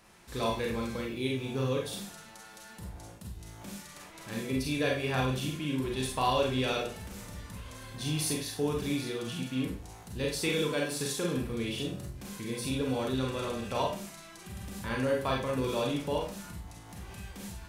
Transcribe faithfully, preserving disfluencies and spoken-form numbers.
clocked at one point eight gigahertz. And you can see that we have a G P U which is PowerVR G six four three zero G P U. Let's take a look at the system information. You can see the model number on the top. Android five point oh Lollipop.